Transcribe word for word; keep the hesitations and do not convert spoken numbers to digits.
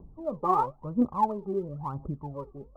Being a boss doesn't always mean have people work